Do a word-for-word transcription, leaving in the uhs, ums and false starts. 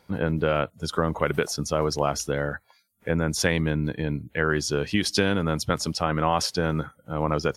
and uh, has grown quite a bit since I was last there. And then same in, in areas of Houston, and then spent some time in Austin uh, when I was at